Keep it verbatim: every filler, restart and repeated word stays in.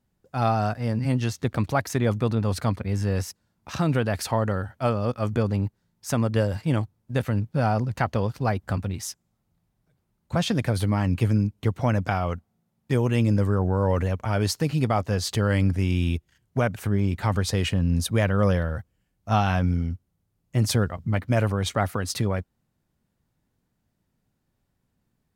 uh, and, and just the complexity of building those companies is one hundred x harder uh, of building some of the, you know, different uh, capital-like companies. Question that comes to mind, given your point about building in the real world, I was thinking about this during the Web three conversations we had earlier. Um, insert like metaverse reference to like